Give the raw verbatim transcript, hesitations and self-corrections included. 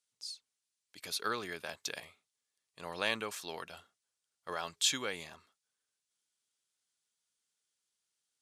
because earlier that day, in Orlando, Florida, around two a m,